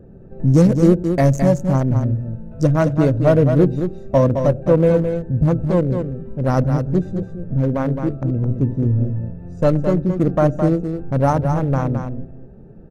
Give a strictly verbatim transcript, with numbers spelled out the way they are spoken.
यह एक ऐसा स्थान है जहाँ के हर वृक्ष और पत्तों में भक्तों ने राधा कृष्ण भगवान की अनुभूति की है। संतों की कृपा से राधा नाम